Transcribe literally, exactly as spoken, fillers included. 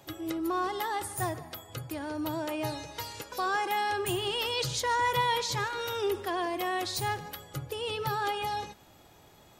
विमला सत्यमय परमेश्वर शंकर शक्तिमय।